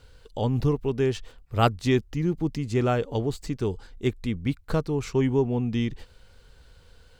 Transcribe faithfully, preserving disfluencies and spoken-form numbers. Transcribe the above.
অন্ধ্রপ্রদেশ রাজ্যের তিরুপতি জেলায় অবস্থিত একটি বিখ্যাত শৈব মন্দির।